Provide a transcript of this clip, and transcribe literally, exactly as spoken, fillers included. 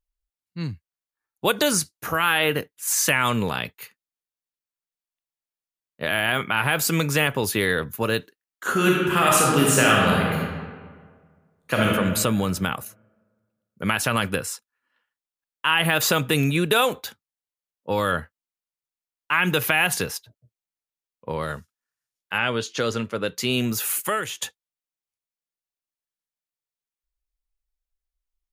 Hmm. What does pride sound like? I have some examples here of what it could possibly sound like coming from someone's mouth. It might sound like this. I have something you don't. Or I'm the fastest. Or I was chosen for the team's first.